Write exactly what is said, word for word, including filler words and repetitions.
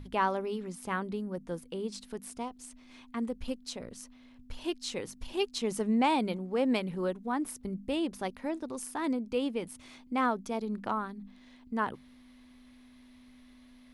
gallery resounding with those aged footsteps, and the pictures, pictures, pictures of men and women who had once been babes like her little son and David's, now dead and gone. Not